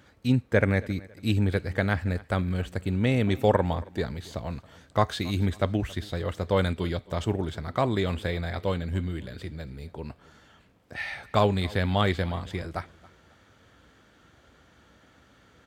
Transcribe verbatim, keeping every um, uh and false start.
internet-ihmiset ehkä nähneet tämmöistäkin meemiformaattia, missä on kaksi ihmistä bussissa, joista toinen tuijottaa surullisena kallion seinään ja toinen hymyillen sinne niin kuin kauniiseen maisemaan sieltä